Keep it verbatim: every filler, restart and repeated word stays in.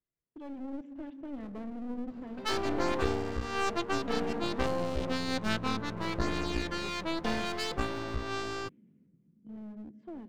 Bir limon istersen ya, ben limonlu Sonra